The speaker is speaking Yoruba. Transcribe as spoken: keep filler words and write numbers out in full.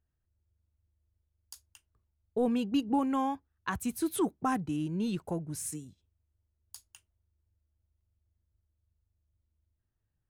Omi gbígbóná àti tútù pàdé ní Ìkọgòsì.